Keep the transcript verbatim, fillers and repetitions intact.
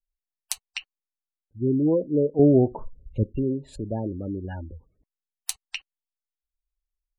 Joluo ne owuok e piny Sudan ma milambo.